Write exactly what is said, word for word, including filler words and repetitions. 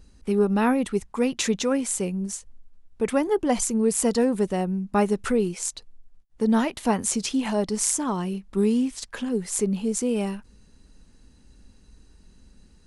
They were married with great rejoicings. But when the blessing was said over them by the priest, the knight fancied he heard a sigh breathed close in his ear.